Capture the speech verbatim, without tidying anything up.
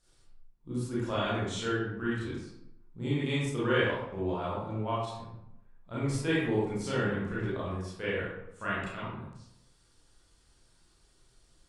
Loosely clad in shirt and breeches, leaned against the rail a while and watched him, unmistakable concern imprinted on his fair, frank countenance.